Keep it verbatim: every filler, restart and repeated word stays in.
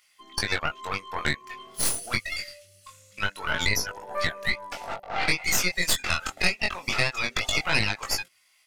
Se levantó imponente. Whitney. Naturaleza burbujeante. veintisiete en ciudad, treinta combinado en Belli para la cosa.